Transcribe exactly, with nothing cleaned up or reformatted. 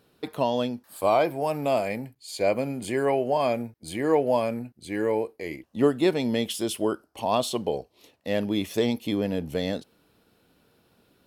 calling five one nine, seven zero one, zero one zero eight. Your giving makes this work possible, and we thank you in advance.